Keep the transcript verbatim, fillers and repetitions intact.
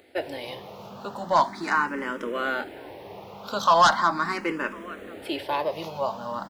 แบบไหนอ่ะก็กูบอก พี อาร์ ไปแล้วแต่ว่าคือเขาอะทำมาให้เป็นแบบสีฟ้าแบบที่มึงบอกแล้วอะ